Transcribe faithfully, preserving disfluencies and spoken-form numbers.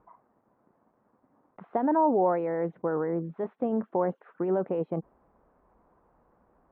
The Seminole Warriors were resisting forced relocation